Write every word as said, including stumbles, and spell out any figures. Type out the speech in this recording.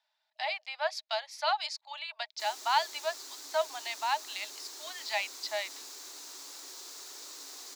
एहि दिवस पर सब स्कूली बच्चा बाल दिवस उत्सव मनेबाक लेल स्कूल जाइत छथि।